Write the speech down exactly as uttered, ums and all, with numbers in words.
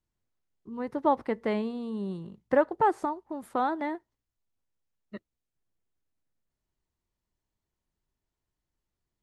Muito bom, porque tem preocupação com o fã, né?